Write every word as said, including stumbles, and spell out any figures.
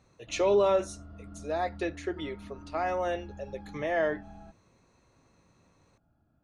The Cholas exacted tribute from Thailand, and the Khmer